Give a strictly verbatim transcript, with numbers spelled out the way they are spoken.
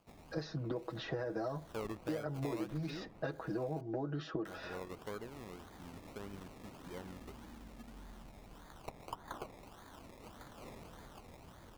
Asenduq n ccahada iɛemmu udlis akked uɣummu n usuref.